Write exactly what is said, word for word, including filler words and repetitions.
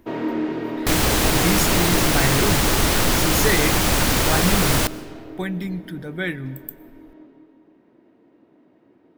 This is my room, she said, finally, pointing to the bedroom.